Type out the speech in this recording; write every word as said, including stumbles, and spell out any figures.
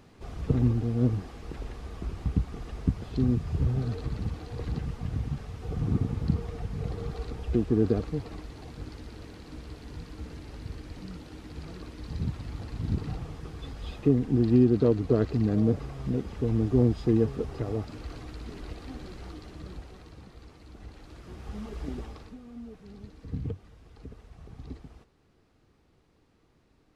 And uh, she's uh, speaking to the devil. Review the dog's back, and then the next one we'll go and see if at Tower.